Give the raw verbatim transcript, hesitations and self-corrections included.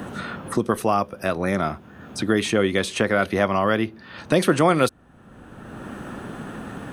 Flip or Flop Atlanta. It's a great show. You guys should check it out if you haven't already. Thanks for joining us.